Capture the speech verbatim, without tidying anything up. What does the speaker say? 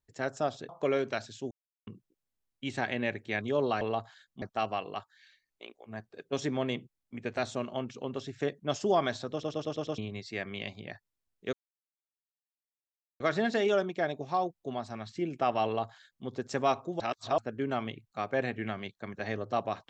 että sä et saa se, löytää se sun isäenergian jollain tavalla. Niin kun, että tosi moni, mitä tässä on, on, on tosi, fe, no Suomessa tosi, tosi, tosi, tosi niinisiä miehiä, joka sinänsä ei ole mikään niin kuin haukkumasana sillä tavalla, mutta että se vaan kuvaa sitä dynamiikkaa, perhedynamiikkaa, mitä heillä on tapahtunut.